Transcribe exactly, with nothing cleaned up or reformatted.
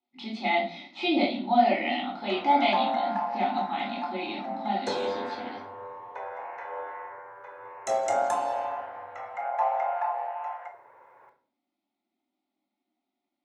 之前去野营过的人可以带带你们，这样的话你可以很快的学习起来。